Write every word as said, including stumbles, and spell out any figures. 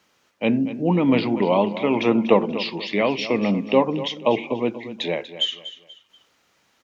En una mesura o altra els entorns socials són entorns alfabetitzats.